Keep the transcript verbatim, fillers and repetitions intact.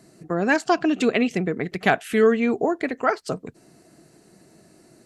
That's not going to do anything but make the cat fear you or get aggressive with you.